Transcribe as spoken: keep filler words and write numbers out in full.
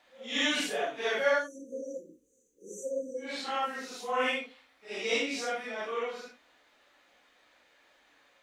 Use them. They're very important. The news conference this morning, they gave me something, I thought it was